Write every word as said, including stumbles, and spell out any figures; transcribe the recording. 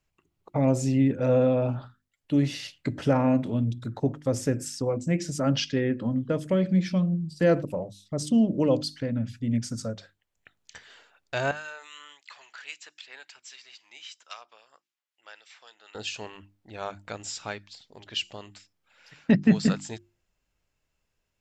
quasi äh, durchgeplant und geguckt, was jetzt so als nächstes ansteht. Und da freue ich mich schon sehr drauf. Hast du Urlaubspläne für die nächste Zeit? Ähm, konkrete Pläne tatsächlich nicht, aber meine Freundin ist schon, ja, ganz hyped und gespannt, wo es als nächstes